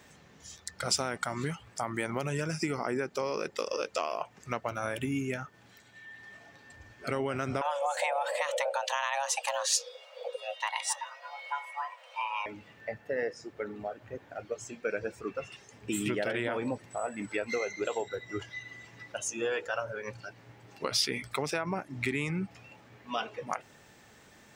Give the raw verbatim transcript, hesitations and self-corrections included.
Casa de cambio también. Bueno, ya les digo, hay de todo, de todo, de todo. Una panadería. Pero bueno, andamos. Busqué y busqué hasta encontrar algo así que nos interesa. Este supermarket, algo así, pero es de frutas. Y Frutería. Ya vimos que estaban limpiando verdura por verdura. Así de caras deben estar. Pues sí. ¿Cómo se llama? Green Market. Market.